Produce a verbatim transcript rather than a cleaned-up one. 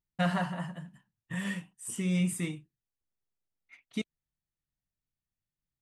Sim, sim. Que